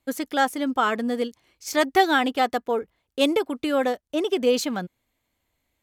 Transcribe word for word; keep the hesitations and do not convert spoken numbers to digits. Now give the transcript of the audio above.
Music ക്ലാസ്സിലും പാടുന്നതിൽ ശ്രദ്ധ കാണിക്കാത്തപ്പോൾ എൻറെ കുട്ടിയോട് എനിക്ക് ദേഷ്യം വന്നു.